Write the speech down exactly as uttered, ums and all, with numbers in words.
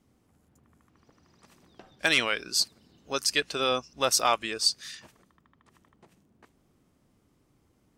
Anyways, let's get to the less obvious.